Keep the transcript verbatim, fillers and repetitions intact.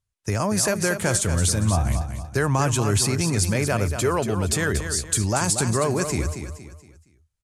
They always have their customers in mind. Their modular seating is made out of durable materials to last and grow with you.